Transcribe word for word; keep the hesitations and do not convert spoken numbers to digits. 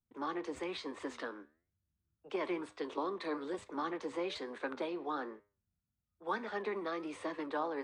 Monetization system. Get instant long-term list monetization from day one. one hundred ninety-seven dollars